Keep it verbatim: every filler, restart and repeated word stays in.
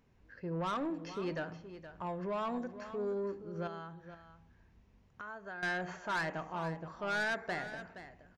He wanted around to the other side of her bed.